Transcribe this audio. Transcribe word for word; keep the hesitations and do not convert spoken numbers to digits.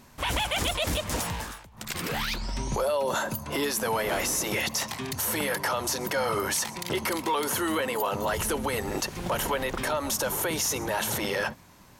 Well, here's the way I see it. Fear comes and goes. It can blow through anyone like the wind, but when it comes to facing that fear,